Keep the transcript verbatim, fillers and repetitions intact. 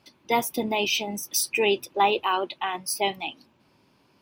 destinations, street layout and zoning.